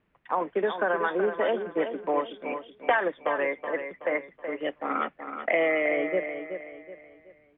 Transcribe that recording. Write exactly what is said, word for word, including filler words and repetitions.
Όχι, ο κύριος Καραμανλής έχει διατυπώσει και άλλες φορές τις θέσεις του για τα... Ε, για,